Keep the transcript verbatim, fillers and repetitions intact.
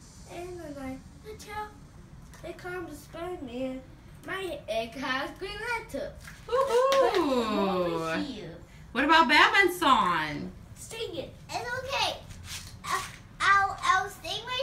And I'm like, Mitchell, they come to spy me, and my egg has Green Lantern. Woohoo! What about Batman's song? Sing it. It's okay. I'll, I'll sing my